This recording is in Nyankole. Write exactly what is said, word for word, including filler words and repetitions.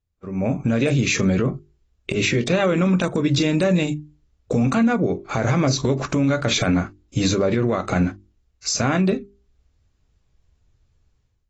Rumo nari ah'ishomero eshweta yawe n'omutako bigendane konka nabo hariho amasiko g'okutunga akashana izooba ryo rwakana Sande